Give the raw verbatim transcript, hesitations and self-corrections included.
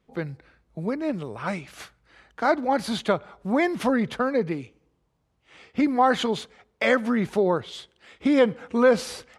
and win in life. God wants us to win for eternity. He marshals every force. He enlists